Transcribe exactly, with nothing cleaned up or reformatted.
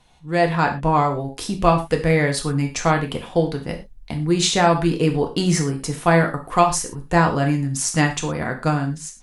Red Hot Bar will keep off the bears when they try to get hold of it, and we shall be able easily to fire across it without letting them snatch away our guns.